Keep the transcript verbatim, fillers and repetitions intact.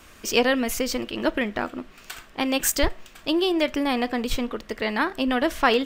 Error message எனக்கு இங்கே print ஆகணும். அண்ட் நெக்ஸ்ட்டு இங்கே இந்த இடத்துல நான் என்ன கண்டிஷன் கொடுத்துக்கிறேன்னா என்னோடய ஃபைல்